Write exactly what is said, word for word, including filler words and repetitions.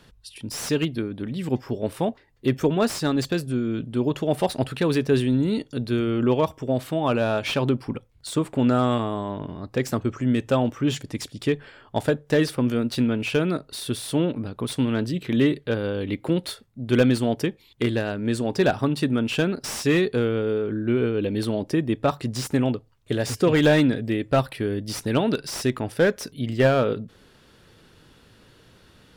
c'est une série de, de livres pour enfants. Et pour moi, c'est un espèce de, de retour en force, en tout cas aux États-Unis, de l'horreur pour enfants à la chair de poule. Sauf qu'on a un, un texte un peu plus méta en plus, je vais t'expliquer. En fait, Tales from the Haunted Mansion, ce sont, bah, comme son nom l'indique, les, euh, les contes de la maison hantée. Et la maison hantée, la Haunted Mansion, c'est euh, le, la maison hantée des parcs Disneyland. Et la storyline des parcs Disneyland, c'est qu'en fait, il y a...